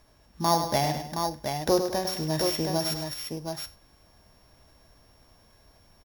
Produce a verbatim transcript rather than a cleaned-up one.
malvert, malvert totes les seves, les seves